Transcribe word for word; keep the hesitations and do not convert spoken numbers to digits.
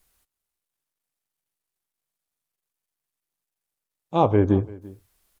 Ah, vedi.